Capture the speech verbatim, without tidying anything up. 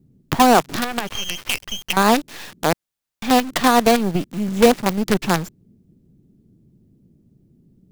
point of time I can afford to buy a hand car, then it will be easier for me to transfer